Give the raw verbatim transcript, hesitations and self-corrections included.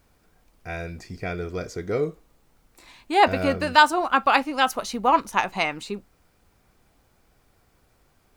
and he kind of lets her go. Yeah, because um, that's all. But I think that's what she wants out of him. She.